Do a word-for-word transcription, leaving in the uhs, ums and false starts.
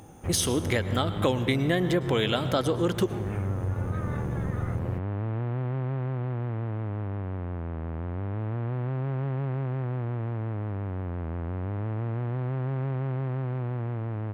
सोद घेतना कौंडिन्यान जें पळयलां ताचो अर्थ